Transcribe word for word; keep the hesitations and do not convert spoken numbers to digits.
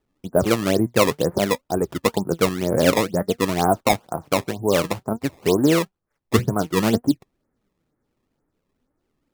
quitarle mérito a lo que es al, al equipo completo de N B R, ya que tienen a Aspas. Aspas es un jugador bastante sólido que se mantiene en el equipo.